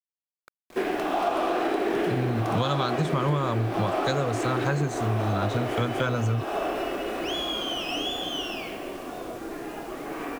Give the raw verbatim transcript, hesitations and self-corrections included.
إمم، هو أنا ما عنديش معلومة مؤكدة، بس أنا حاسس إن عشان كمان فعلًا زي ما